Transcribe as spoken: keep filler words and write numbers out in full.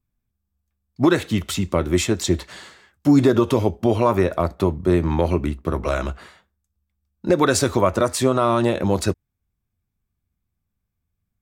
Bude chtít případ vyšetřit, půjde do toho po hlavě a to by mohl být problém. Nebude se chovat racionálně, emoce